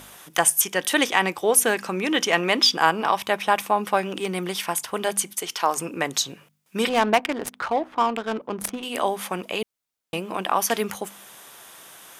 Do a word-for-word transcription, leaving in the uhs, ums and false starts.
Das zieht natürlich eine große Community an Menschen an. Auf der Plattform folgen ihr nämlich fast hundertsiebzigtausend Menschen. Miriam Meckel ist Co-Founderin und C E O von A und außerdem Prof